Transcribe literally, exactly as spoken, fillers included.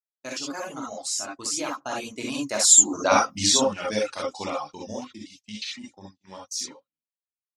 Per giocare una mossa così apparentemente assurda, bisogna aver calcolato molte difficili continuazioni.